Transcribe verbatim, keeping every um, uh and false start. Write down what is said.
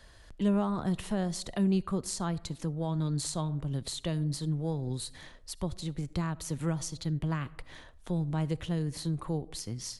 Laurent at first only caught sight of the one ensemble of stones and walls, spotted with dabs of russet and black, formed by the clothes and corpses.